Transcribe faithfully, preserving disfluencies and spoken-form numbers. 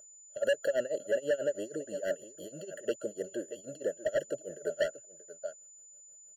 அதற்கான இணையான வேறொரு யானை எங்கே கிடைக்கும் என்று இந்திரன் பார்த்துக் கொண்டிருந்தான் கொண்டிருந்தான்